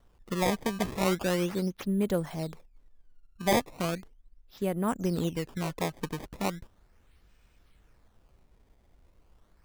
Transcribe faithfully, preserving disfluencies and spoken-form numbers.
The life of the Hydra was in its middle head. That head he had not been able to knock off with his club.